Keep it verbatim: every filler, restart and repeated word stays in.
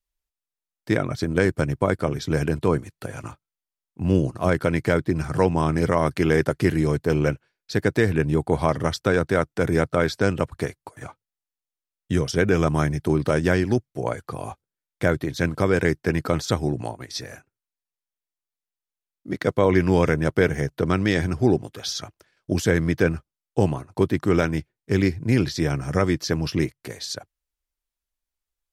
Tienasin leipäni paikallislehden toimittajana. Muun aikani käytin romaaniraakileita kirjoitellen sekä tehden joko harrastajateatteria tai stand-up-keikkoja. Jos edellä mainituilta jäi luppuaikaa, käytin sen kavereitteni kanssa hulmoamiseen. Mikäpä oli nuoren ja perheettömän miehen hulmutessa, useimmiten oman kotikyläni eli Nilsiän ravitsemusliikkeissä.